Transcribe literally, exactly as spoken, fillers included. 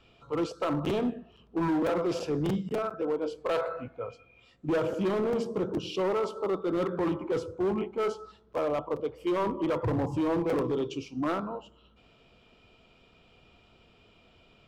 pero es también un lugar de semilla de buenas prácticas, de acciones precursoras para tener políticas públicas para la protección y la promoción de los derechos humanos,